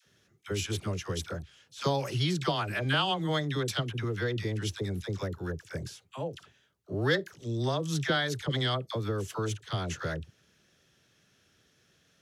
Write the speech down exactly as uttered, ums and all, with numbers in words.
There's just no choice there. So he's gone. And now I'm going to attempt to do a very dangerous thing and think like Rick thinks. Oh. Rick loves guys coming out of their first contract.